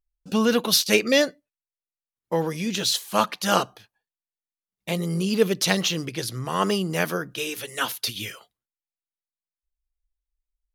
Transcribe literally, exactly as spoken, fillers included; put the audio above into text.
political statement? Or were you just fucked up and in need of attention because mommy never gave enough to you?